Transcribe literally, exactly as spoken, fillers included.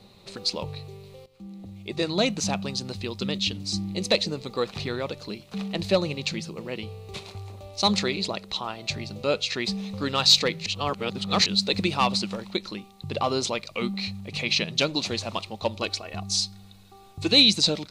reference log. It then laid the saplings in the field dimensions, inspecting them for growth periodically, and felling any trees that were ready. Some trees, like pine trees and birch trees, grew nice straight bushes that could be harvested very quickly, but others like oak, acacia and jungle trees had much more complex layouts. For these, the turtle